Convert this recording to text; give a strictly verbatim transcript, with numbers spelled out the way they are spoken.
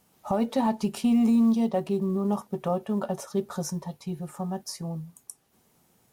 Heute hat die Kiellinie dagegen nur noch Bedeutung als repräsentative Formation.